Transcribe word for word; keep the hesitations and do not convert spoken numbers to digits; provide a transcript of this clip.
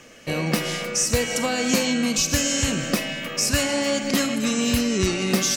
Свет твоей мечты, свет любви.